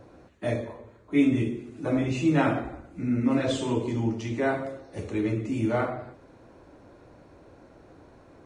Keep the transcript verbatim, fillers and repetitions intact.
Ecco, quindi la medicina mh, non è solo chirurgica, è preventiva,